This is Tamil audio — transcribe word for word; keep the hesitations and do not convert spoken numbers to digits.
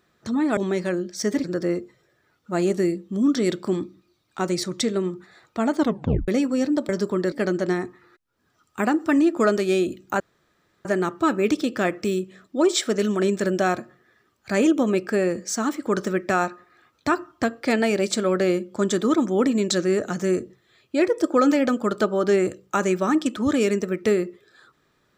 தமாய் பொம்மைகள் சிதறியிருந்தது. வயது மூன்று இருக்கும். அதை சுற்றிலும் பலதரப்பு விலை உயர்ந்த பழுது கொண்டு கிடந்தன. அடம் பண்ணிய குழந்தையை அதன் அப்பா வேடிக்கை காட்டி ஓய்ச்சுவதில் முனைந்திருந்தார். ரயில் பொம்மைக்கு சாவி கொடுத்து விட்டார். டக் டக் என இறைச்சலோடு கொஞ்ச தூரம் ஓடி நின்றது அது. எடுத்து குழந்தையிடம் கொடுத்தபோது அதை வாங்கி தூர எறிந்துவிட்டு